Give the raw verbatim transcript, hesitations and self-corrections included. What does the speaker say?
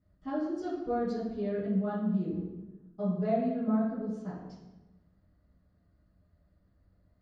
Thousands of birds appear in one view, a very remarkable sight.